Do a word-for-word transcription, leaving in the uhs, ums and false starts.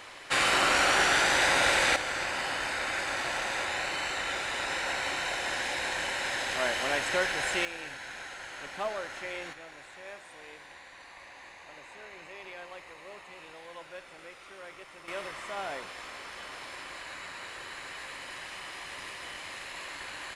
Alright, when I start to see the color change on the shaft sleeve, on the Series eighty, I like to rotate it a little bit to make sure I get to the other side.